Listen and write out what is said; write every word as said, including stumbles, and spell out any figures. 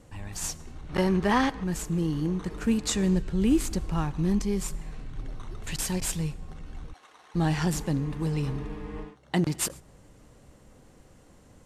Iris. Then that must mean the creature in the police department is precisely my husband, William. And it's